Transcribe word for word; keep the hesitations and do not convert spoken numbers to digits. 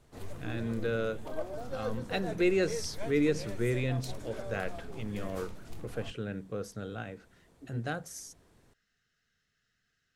and uh, um, and various various variants of that in your professional and personal life. And that's